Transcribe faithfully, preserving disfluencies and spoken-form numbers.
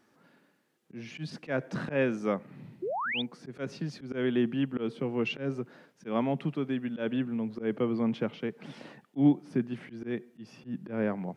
jusqu'à treize. Donc c'est facile si vous avez les Bibles sur vos chaises. C'est vraiment tout au début de la Bible, donc vous n'avez pas besoin de chercher. Ou c'est diffusé ici derrière moi.